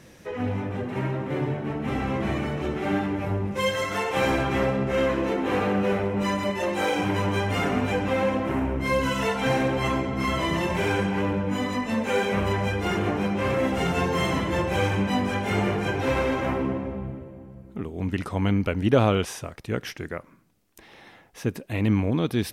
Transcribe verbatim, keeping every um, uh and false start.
Hallo und willkommen beim Widerhall, sagt Jörg Stöger. Seit einem Monat ist